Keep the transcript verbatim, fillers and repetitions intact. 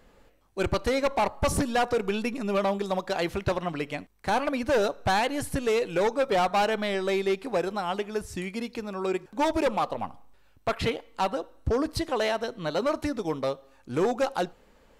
ഒരു പ്രത്യേക പർപ്പസ് ഇല്ലാത്ത ഒരു ബിൽഡിംഗ് എന്ന് വേണമെങ്കിൽ നമുക്ക് ഐഫൽ ടവറിനെ വിളിക്കാം. കാരണം ഇത് പാരീസിലെ ലോക വ്യാപാര മേളയിലേക്ക് വരുന്ന ആളുകളെ സ്വീകരിക്കുന്നതിനുള്ള ഒരു ഗോപുരം മാത്രമാണ്. പക്ഷേ അത് പൊളിച്ചു കളയാതെ നിലനിർത്തിയത് കൊണ്ട് ലോക